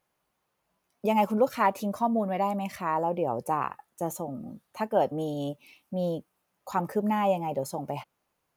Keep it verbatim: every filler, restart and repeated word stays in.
ยังไงคุณลูกค้าทิ้งข้อมูลไว้ได้ไหมคะ? แล้วเดี๋ยวจะ จะส่ง ถ้าเกิดมี มีความคืบหน้ายังไงเดี๋ยวส่งไป